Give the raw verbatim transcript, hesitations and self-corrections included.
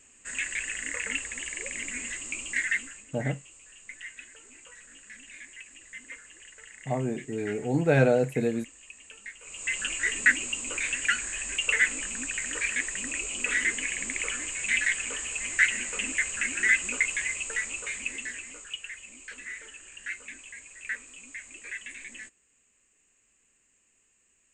Aha. Abi e, onu da herhalde televizyon.